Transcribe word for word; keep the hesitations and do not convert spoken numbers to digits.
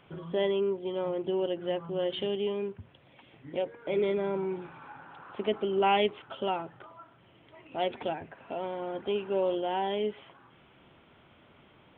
the settings, you know, and do it exactly what I showed you. Yep, and then um to get the live clock, live clock. Uh, I think you go live.